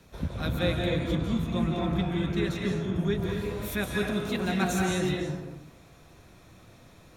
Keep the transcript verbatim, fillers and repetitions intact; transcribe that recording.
avec euh, qui bouffe dans le Grand Prix de l'U E T. Est-ce que vous pouvez faire retentir la Marseillaise?